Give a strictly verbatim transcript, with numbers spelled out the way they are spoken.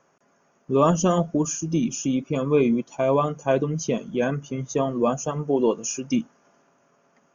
鸾山湖湿地是一片位于台湾台东县延平乡鸾山部落的湿地。